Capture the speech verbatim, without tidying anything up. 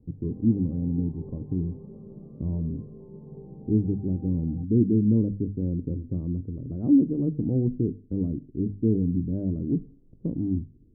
even though animated cartoons, um, it's just like um they, they know that shit's sad at the time. Like, like I look at like some old shit and like it still won't be bad. Like what's something